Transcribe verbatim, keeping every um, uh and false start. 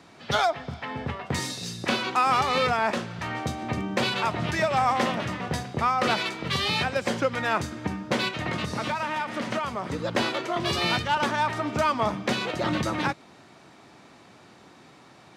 Uh, all right. I feel all right. All right. Now listen to me now. I gotta have some drama. You gotta have a drummer, man? I gotta have some drama. What kind of drummer? I